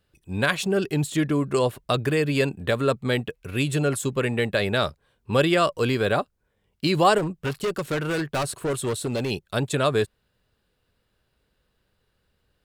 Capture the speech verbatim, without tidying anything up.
National institute of agrarian development regional superintendent అయిన Mariya Oliveira, ఈ వారం ప్రత్యేక ఫెడరల్ టాస్క్ఫోర్స్ వస్తుందని అంచనా వేస్తున్నారు.